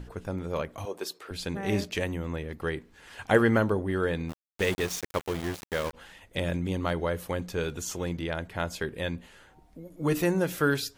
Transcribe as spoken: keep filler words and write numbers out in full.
with them. They're like, oh, this person right. is genuinely a great. I remember we were in Vegas a couple of years ago, and me and my wife went to the Celine Dion concert, and within the first